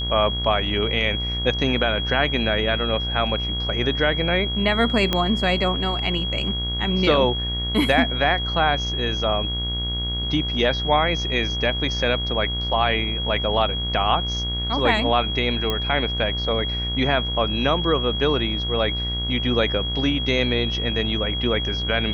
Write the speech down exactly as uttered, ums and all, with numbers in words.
uh, by you. And the thing about a Dragon Knight, I don't know if, how much you play the Dragon Knight. Never played one, so I don't know anything. I'm new. So that that class is um, D P S wise is definitely set up to like apply like a lot of dots. So okay. like a lot of damage over time effects. So like you have a number of abilities where like you do like a bleed damage and then you like do like this venom